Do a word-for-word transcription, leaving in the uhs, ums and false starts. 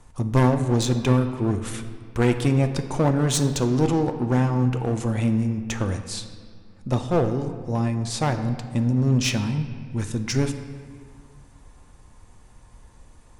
Above was a dark roof, breaking at the corners into little round overhanging turrets, the whole lying silent in the moonshine with a drift